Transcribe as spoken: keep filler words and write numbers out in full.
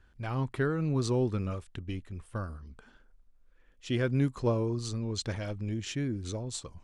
Now Karen was old enough to be confirmed. She had new clothes and was to have new shoes also.